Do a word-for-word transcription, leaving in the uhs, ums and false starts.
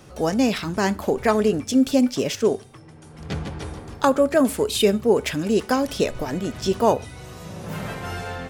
国内航班口罩令今天结束。澳洲政府宣布成立高铁管理机构。